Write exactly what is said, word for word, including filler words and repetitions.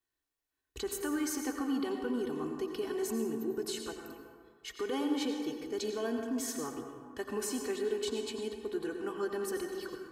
Představuji si takový den plný romantiky a nezní mi vůbec špatně. Škoda jen, že ti, kteří Valentín slaví, tak musí každoročně činit pod drobnohledem zadetých